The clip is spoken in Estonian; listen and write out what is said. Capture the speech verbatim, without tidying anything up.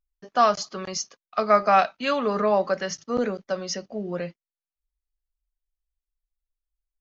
taastumist, aga ka jõuluroogadest võõrutamise kuuri.